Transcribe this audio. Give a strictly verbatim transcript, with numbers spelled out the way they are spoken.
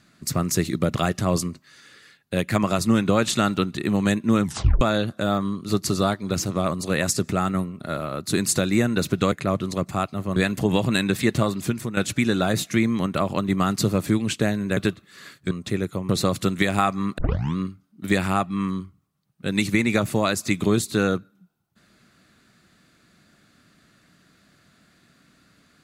zwanzig über dreitausend äh, Kameras nur in Deutschland und im Moment nur im Fußball ähm, sozusagen. Das war unsere erste Planung äh, zu installieren. Das bedeutet, laut unserer Partner, von, wir werden pro Wochenende viertausendfünfhundert Spiele live streamen und auch on demand zur Verfügung stellen. Der Telekom, Microsoft, und wir haben wir haben nicht weniger vor als die größte